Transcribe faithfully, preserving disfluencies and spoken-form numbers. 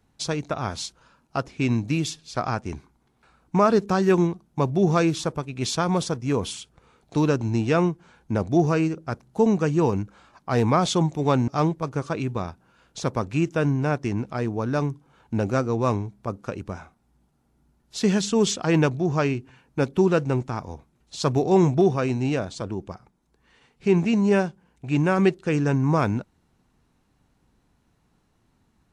sa itaas at hindi sa atin. Maaari tayong mabuhay sa pakikisama sa Diyos tulad niyang nabuhay at kung gayon ay masumpungan ang pagkakaiba sa pagitan natin ay walang nagagawang pagkaiba. Si Jesus ay nabuhay na tulad ng tao sa buong buhay niya sa lupa. Hindi niya ginamit kailanman